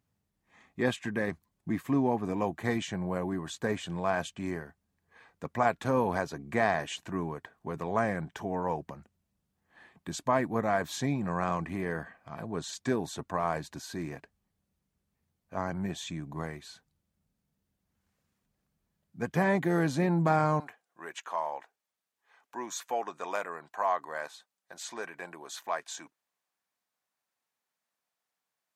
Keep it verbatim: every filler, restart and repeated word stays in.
Yesterday, we flew over the location where we were stationed last year. The plateau has a gash through it where the land tore open. Despite what I've seen around here, I was still surprised to see it. I miss you, Grace. The tanker is inbound, Rich called. Bruce folded the letter in progress and slid it into his flight suit